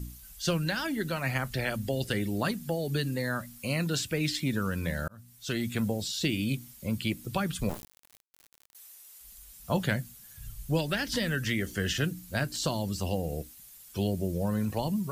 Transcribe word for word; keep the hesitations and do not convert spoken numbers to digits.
So now you're going to have to have both a light bulb in there and a space heater in there so you can both see and keep the pipes warm. Okay. Well, that's energy efficient. That solves the whole global warming problem.